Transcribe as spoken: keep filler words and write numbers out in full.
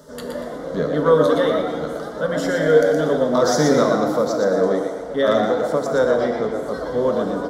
Yeah. He rose again. Let me show you another one. I've seen that on the first day of the week. Yeah. Um, but the first day of the week of, of Gordon,